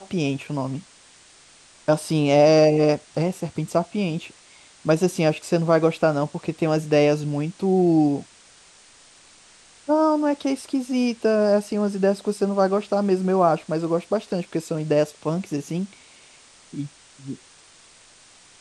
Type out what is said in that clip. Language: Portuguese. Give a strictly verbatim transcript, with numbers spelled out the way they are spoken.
Sapiente o nome. Assim, é. É Serpente Sapiente. Mas assim, acho que você não vai gostar não, porque tem umas ideias muito. Não, não é que é esquisita. É assim, umas ideias que você não vai gostar mesmo, eu acho. Mas eu gosto bastante, porque são ideias punks, assim. E